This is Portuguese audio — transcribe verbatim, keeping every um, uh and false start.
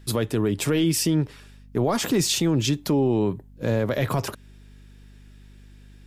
vai ter Ray Tracing. Eu acho que eles tinham dito... É, é quatro K.